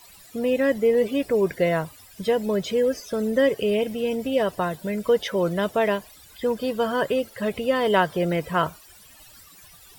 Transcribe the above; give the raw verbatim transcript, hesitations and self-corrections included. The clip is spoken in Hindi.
मेरा दिल ही टूट गया जब मुझे उस सुंदर एयरबीएनबी अपार्टमेंट को छोड़ना पड़ा क्योंकि वह एक घटिया इलाके में था।